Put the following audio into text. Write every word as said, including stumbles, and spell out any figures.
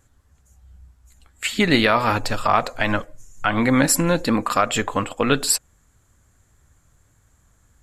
Viele Jahre hat der Rat eine angemessene demokratische Kontrolle des